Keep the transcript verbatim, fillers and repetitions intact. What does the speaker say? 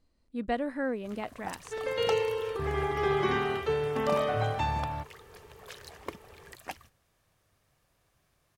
You better hurry and get dressed.